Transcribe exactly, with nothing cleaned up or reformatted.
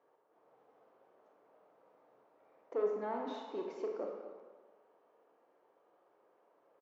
ты знаешь фиксиков